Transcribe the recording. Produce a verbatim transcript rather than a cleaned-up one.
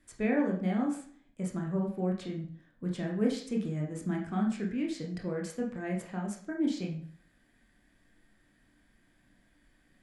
Sparrow of nails is my whole fortune, which I wish to give as my contribution towards the bride's house furnishing.